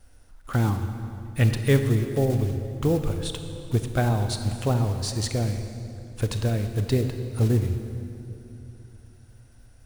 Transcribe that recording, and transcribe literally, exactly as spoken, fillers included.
Crown, and every organ doorpost with boughs and flowers is gay, for today the dead are living.